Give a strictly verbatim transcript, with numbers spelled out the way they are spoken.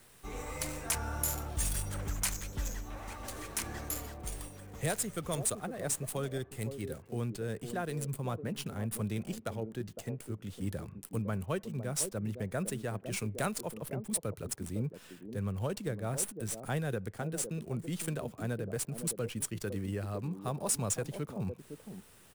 Herzlich willkommen zur allerersten Folge Kennt Jeder. Und äh, ich lade in diesem Format Menschen ein, von denen ich behaupte, die kennt wirklich jeder. Und meinen heutigen Gast, da bin ich mir ganz sicher, habt ihr schon ganz oft auf dem Fußballplatz gesehen. Denn mein heutiger Gast ist einer der bekanntesten und wie ich finde auch einer der besten Fußballschiedsrichter, die wir hier haben. Harm Osmers, herzlich willkommen.